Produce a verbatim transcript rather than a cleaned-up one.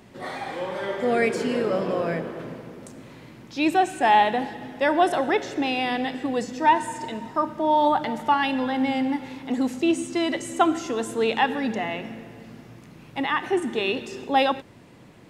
Glory to you, O Lord. Jesus said, "There was a rich man who was dressed in purple and fine linen, and who feasted sumptuously every day. And at his gate lay a